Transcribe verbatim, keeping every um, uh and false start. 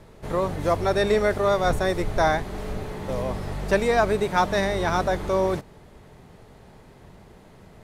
Metro जो अपना Delhi metro है वैसा ही दिखता है। तो चलिए अभी दिखाते हैं यहाँ तक। तो